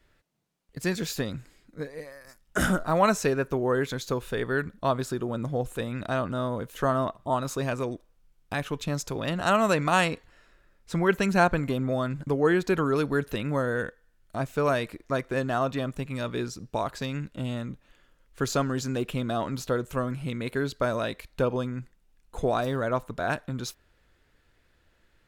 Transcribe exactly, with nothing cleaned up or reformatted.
It's interesting. I want to say that the Warriors are still favored, obviously, to win the whole thing. I don't know if Toronto honestly has an actual chance to win. I don't know. They might. Some weird things happened game one. The Warriors did a really weird thing where I feel like like the analogy I'm thinking of is boxing, and for some reason they came out and started throwing haymakers by like doubling Kawhi right off the bat and just